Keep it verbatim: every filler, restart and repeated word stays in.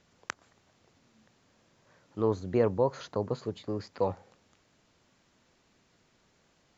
ну sberbox чтобы случилось то